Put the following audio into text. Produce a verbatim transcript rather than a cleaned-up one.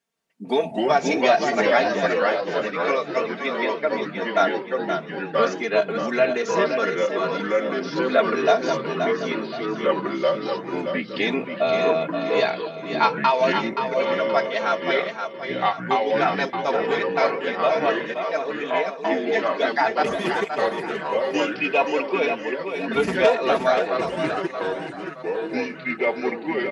Gue pasti nggak terkait dengan right. Jadi kalau kalau bikin kan bikin taruhan. Terus kira bulan Desember bulan sembilan belas bikin bikin ya awalnya awalnya pakai H P, gue buka laptop gue taruh di bawah. Jadi kalau dilihat filmnya juga ke atas di dapur gue, terus nggak lama di dapur gue.